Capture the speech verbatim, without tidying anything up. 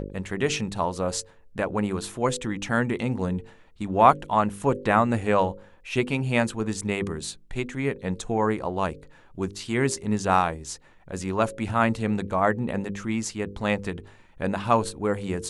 and tradition tells us that when he was forced to return to England, he walked on foot down the hill, shaking hands with his neighbors, patriot and Tory alike, with tears in his eyes, as he left behind him the garden and the trees he had planted, and the house where he had